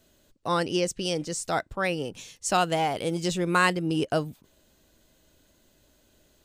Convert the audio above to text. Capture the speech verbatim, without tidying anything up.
on E S P N, Just Start Praying. Saw that, and it just reminded me of